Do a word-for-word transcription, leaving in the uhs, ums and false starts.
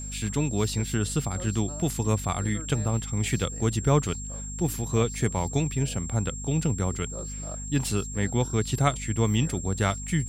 使中国刑事司法制度不符合法律正当程序的国际标准，不符合确保公平审判的公正标准。因此，美国和其他许多民主国家拒